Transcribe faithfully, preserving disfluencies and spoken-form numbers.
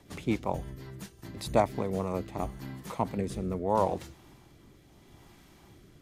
people. It's definitely one of the top companies in the world.